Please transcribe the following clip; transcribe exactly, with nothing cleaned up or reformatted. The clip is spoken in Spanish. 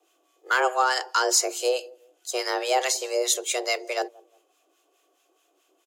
Marwan al-Sehi, quien había recibido instrucción de pilotaje